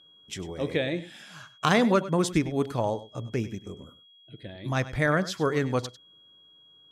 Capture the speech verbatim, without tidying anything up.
away. Okay. I am what most people would call a baby boomer. Okay. My parents were in what's